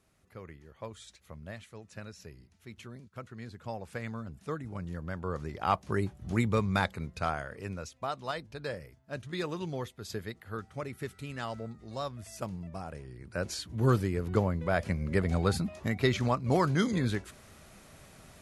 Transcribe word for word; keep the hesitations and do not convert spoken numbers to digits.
Cody, your host from Nashville, Tennessee, featuring Country Music Hall of Famer and thirty-one-year member of the Opry, Reba McEntire, in the spotlight today. And to be a little more specific, her twenty fifteen album, Love Somebody. That's worthy of going back and giving a listen. In case you want more new music